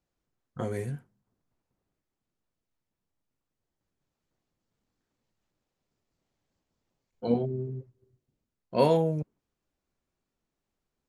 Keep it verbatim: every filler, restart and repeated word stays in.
A ver. Oh, oh,